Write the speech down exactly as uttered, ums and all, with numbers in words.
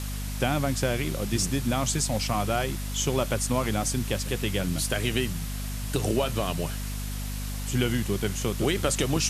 temps avant que ça arrive, a décidé de lancer son chandail sur la patinoire et lancer une casquette également. C'est arrivé droit devant moi. Tu l'as vu, toi, t'as vu ça? Toi? Oui, parce que moi, je